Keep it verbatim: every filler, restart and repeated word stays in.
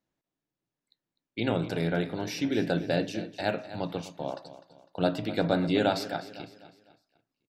Inoltre era riconoscibile dal badge Air Motorsport, con la tipica bandiera a scacchi.